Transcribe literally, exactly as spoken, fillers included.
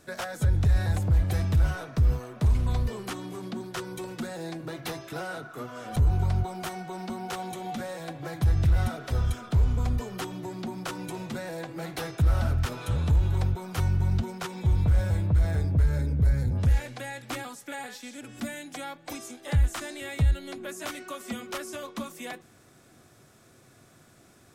The ass and dance, make that club go. Boom, boom, boom, boom, boom, boom, boom, boom, bang, make that club go. Boom, boom, boom, boom, boom, boom, boom, boom, bang, make that club go. Boom, boom, boom, boom, boom, boom, boom, boom, bang, make that club go. Boom, boom, boom, boom, boom, boom, boom, boom, bang, bang, bang, bang. Bad, bad girl splash, she do the pen drop with some ass. And yeah, yeah, no me pesa mi coffee, un peso coffee.